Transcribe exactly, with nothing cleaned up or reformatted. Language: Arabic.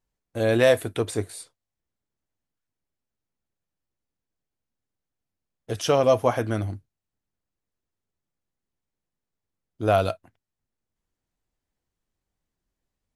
آه لعب في التوب ستة. اتشهر في واحد منهم. لا لا.